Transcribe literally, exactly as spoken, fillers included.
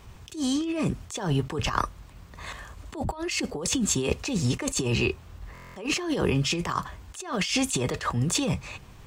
第一任教育部长。不光是国庆节这一个节日，很少有人知道教师节的重建